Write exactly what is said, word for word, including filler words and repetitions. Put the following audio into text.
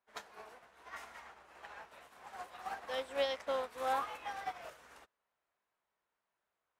Those are really cool as well.